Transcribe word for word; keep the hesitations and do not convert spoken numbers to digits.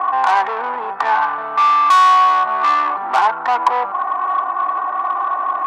歩いたまたこ